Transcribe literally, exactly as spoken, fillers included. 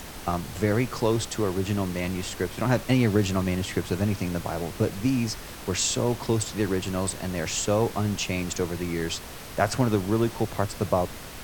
um, very close to original manuscripts. We don't have any original manuscripts of anything in the Bible, but these were so close to the originals, and they're so unchanged over the years. That's one of the really cool parts of the Bible.